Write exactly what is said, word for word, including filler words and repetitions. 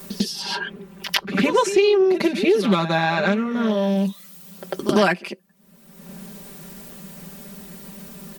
People seem confused about that. I don't know. Look,